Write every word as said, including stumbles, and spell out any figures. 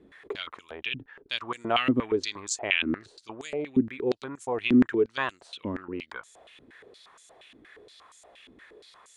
calculated that when Narva was in his hands, the way would be open for him to advance on Riga.